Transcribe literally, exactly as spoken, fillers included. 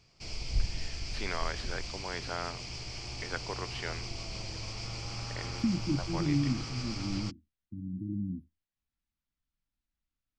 Sí, no, a veces hay como esa, esa corrupción en la política.